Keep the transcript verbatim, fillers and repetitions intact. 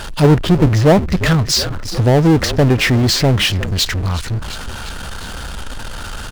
I would keep exact accounts of all the expenditure you sanctioned, Mister Moffat.